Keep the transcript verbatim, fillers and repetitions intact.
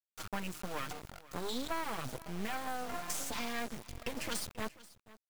twenty-four. Love, mellow, sad, introspective.